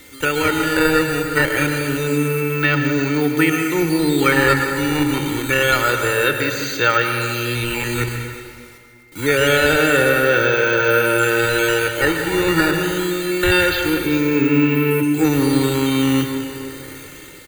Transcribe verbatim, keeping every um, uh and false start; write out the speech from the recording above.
تولاه كأنه يضله ويهديه إلى عذاب السعير. يا أيها الناس إن